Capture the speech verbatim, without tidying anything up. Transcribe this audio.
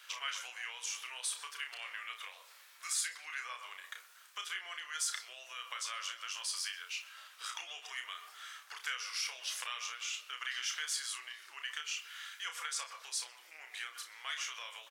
dos mais valiosos do nosso património natural, de singularidade única. Património esse que molda a paisagem das nossas ilhas, regula o clima, protege os solos frágeis, abriga espécies únicas e oferece à população um ambiente mais saudável